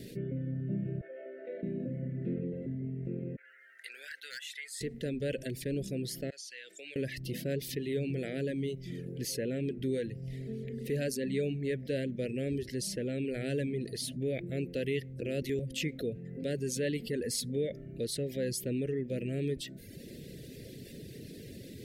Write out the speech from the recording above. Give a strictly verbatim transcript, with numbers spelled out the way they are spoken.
الواحد وعشرين سبتمبر ألفين وخمسة عشر سيقوم الاحتفال في اليوم العالمي للسلام الدولي. في هذا اليوم يبدأ البرنامج للسلام العالمي الأسبوع عن طريق راديو تشيكو. بعد ذلك الأسبوع وسوف يستمر البرنامج